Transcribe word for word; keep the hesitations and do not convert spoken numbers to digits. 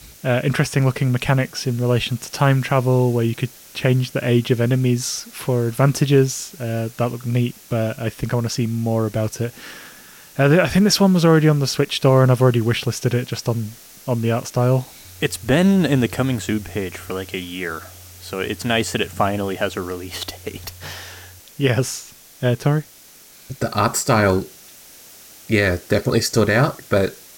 uh, interesting looking mechanics in relation to time travel, where you could change the age of enemies for advantages. Uh, that looked neat, but I think I want to see more about it. Uh, I think this one was already on the Switch store, and I've already wishlisted it just on, on the art style. It's been in the Coming Soon page for like a year, so it's nice that it finally has a release date. Yes. Uh, Tori? The art style, yeah, definitely stood out, but